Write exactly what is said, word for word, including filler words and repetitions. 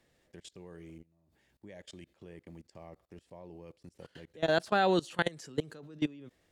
their story. You know, we actually click and we talk. There's follow ups and stuff like that. Yeah, that's why I was trying to link up with you even